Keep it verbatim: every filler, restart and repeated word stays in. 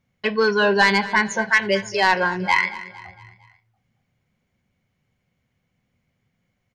بزرگان سخن بسیار راندند.